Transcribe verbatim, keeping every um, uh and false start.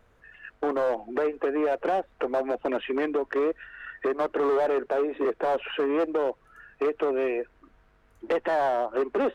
unos veinte días atrás tomamos conocimiento que en otro lugar del país estaba sucediendo esto de, de esta empresa